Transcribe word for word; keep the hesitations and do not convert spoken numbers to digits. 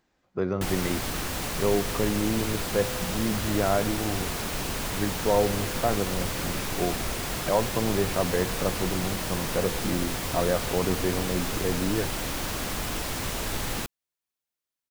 Dois anos e meio. Eu criei uma espécie de diário virtual no Instagram, assim, tipo, é óbvio que eu não deixo aberto para todo mundo, porque eu não quero que aleatórios vejam meu dia a dia.